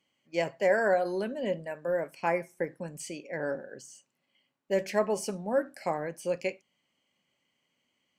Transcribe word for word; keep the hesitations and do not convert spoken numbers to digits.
Yet there are a limited number of high-frequency errors. The troublesome word cards look at